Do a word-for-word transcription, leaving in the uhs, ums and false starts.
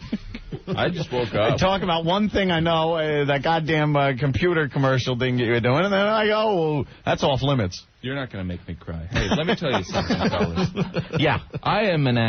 I just woke up. I talk about one thing I know, uh, that goddamn uh, computer commercial thing that you're doing, and then I go, oh, that's off limits. You're not going to make me cry. Hey, let me tell you something, fellas. Yeah. I am an